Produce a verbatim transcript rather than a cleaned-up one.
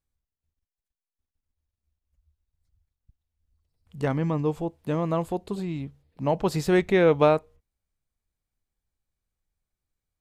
Ya me mandó foto, ya me mandaron fotos y no, pues sí se ve que va.